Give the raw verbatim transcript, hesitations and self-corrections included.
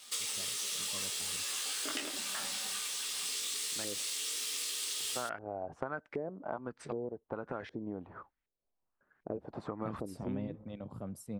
ماشي. ف- سنة كام قامت ثورة تلاتة وعشرين يوليو؟ ألف وتسعمية وخمسين، ألف وتسعمية اتنين وخمسين.